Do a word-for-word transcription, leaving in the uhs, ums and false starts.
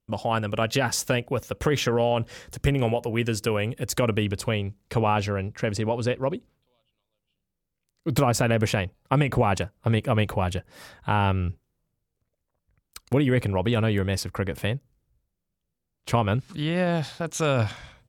behind them. But I just think with the pressure on, depending on what the weather's doing, it's got to be between Khawaja and Travis Head. What was that, Robbie? Did I say Labuschagne? I meant Khawaja. I meant I meant Khawaja. Um, what do you reckon, Robbie? I know you're a massive cricket fan. Chime in. Yeah, that's a